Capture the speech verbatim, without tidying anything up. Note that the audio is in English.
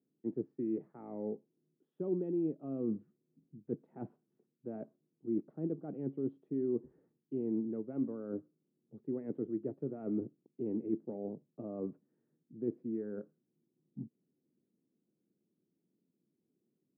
and to see how so many of the tests that we kind of got answers to in November, we'll see what answers we get to them in April of this year.